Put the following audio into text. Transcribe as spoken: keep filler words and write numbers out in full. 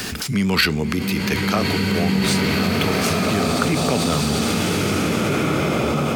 Mi možemo biti itekako ponosni na to, jer pripadamo